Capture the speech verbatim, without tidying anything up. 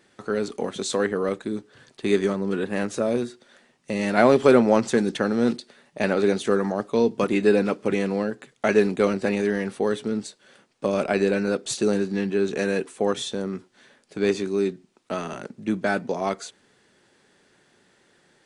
or Sasori Hiroku to give you unlimited hand size. And I only played him once during the tournament, and it was against Jordan Markle, but he did end up putting in work. I didn't go into any of the reinforcements, but I did end up stealing his ninjas, and it forced him to basically uh, do bad blocks.